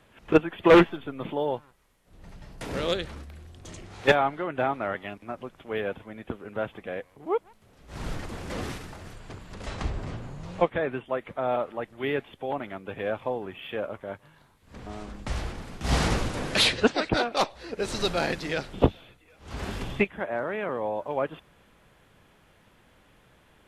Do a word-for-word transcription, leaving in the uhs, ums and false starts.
There's explosives in the floor. Really? Yeah, I'm going down there again. That looks weird. We need to investigate. Whoop. Okay, there's like uh like weird spawning under here. Holy shit. Okay. Um, this like a this is a bad idea. Secret area or oh I just